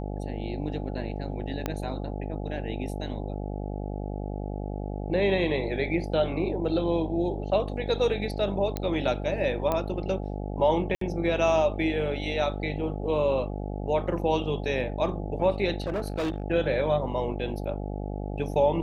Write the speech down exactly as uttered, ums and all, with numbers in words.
अच्छा, ये मुझे पता नहीं था, मुझे लगा साउथ अफ्रीका पूरा रेगिस्तान होगा। नहीं नहीं नहीं, रेगिस्तान नहीं, मतलब वो साउथ अफ्रीका तो रेगिस्तान बहुत कम इलाका है वहाँ तो, मतलब माउंटेन्स वगैरह भी, ये आपके जो वाटरफॉल्स होते हैं, और बहुत ही अच्छा ना स्कल्पचर है वहाँ माउंटेन्स का, जो फॉर्म्स